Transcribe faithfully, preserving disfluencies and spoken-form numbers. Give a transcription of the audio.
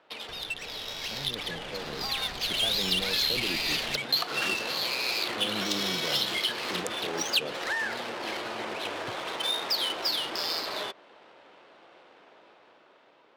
I'm looking forward to having more stability in my career and being done with the whole process.